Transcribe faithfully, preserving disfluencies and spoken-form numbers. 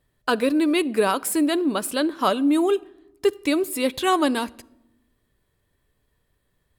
اگر نہٕ مےٚ گراک سٕنٛدین مسلن حل میوٗل تہٕ تم زیٹھراون اتھ۔